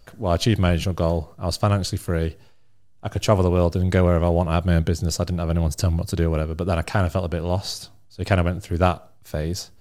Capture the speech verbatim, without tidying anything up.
well, I achieved my original goal. I was financially free. I could travel the world and go wherever I want. I had my own business. I didn't have anyone to tell me what to do or whatever. But then I kind of felt a bit lost. So I kind of went through that phase.